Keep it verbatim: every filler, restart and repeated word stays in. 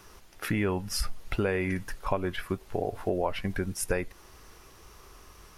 Fields played college football for Washington State.